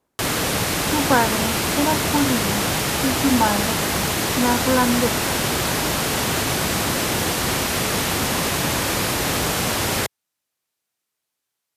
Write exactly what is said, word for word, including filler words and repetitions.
Su padre era judío y su madre neerlandesa.